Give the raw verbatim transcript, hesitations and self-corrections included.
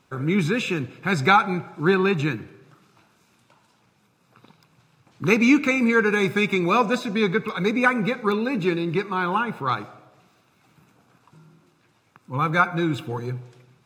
musician has gotten religion. Maybe you came here today thinking, well, this would be a good place. Maybe I can get religion and get my life right. Well, I've got news for you.